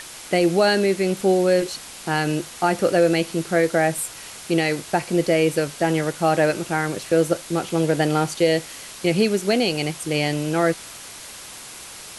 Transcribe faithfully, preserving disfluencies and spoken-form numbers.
they were moving forward. Um, I thought they were making progress. You know, back in the days of Daniel Ricciardo at McLaren, which feels much longer than last year, you know, he was winning in Italy, and Norris